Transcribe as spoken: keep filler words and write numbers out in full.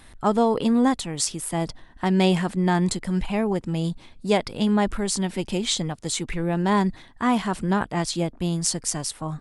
Although in letters he said, I may have none to compare with me, yet in my personification of the superior man, I have not as yet been successful.